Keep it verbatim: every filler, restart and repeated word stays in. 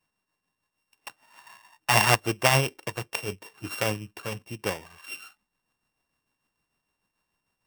I have the diet of a kid who found twenty dollars.